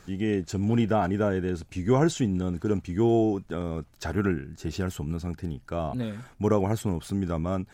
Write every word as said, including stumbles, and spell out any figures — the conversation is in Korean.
이게 전문이다 아니다에 대해서 비교할 수 있는 그런 비교 어, 자료를 제시할 수 없는 상태니까 네. 뭐라고 할 수는 없습니다만